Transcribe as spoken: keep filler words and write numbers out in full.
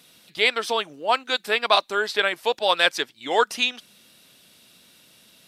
game, there's only one good thing about Thursday Night Football, and that's if your team